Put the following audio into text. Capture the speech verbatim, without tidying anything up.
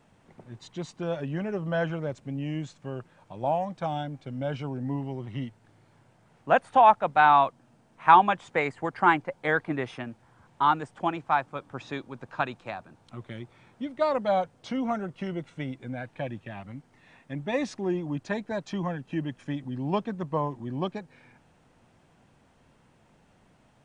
It's just a, a unit of measure that's been used for a long time to measure removal of heat. Let's talk about how much space we're trying to air condition on this twenty-five foot Pursuit with the cuddy cabin. Okay, you've got about two hundred cubic feet in that cuddy cabin, and basically we take that two hundred cubic feet, we look at the boat, we look at